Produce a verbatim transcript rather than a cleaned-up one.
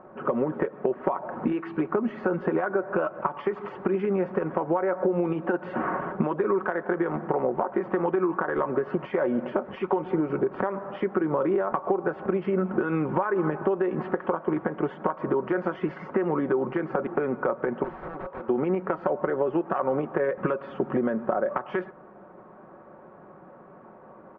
că multe o fac. Îi explicăm și să înțeleagă că acest sprijin este în favoarea comunității. Modelul care trebuie promovat este modelul care l-am găsit și aici, și Consiliul Județean și Primăria acordă sprijin în varii metode Inspectoratului pentru Situații de Urgență și sistemului de urgență, adică încă pentru duminică s-au prevăzut anumite plăți suplimentare. Acest